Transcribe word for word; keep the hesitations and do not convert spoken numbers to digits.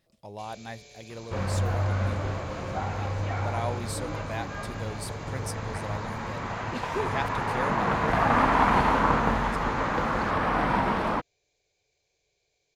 a lot, and I, I get a little assertive with people, uh, but I always circle back to those principles that I learned that you have to care about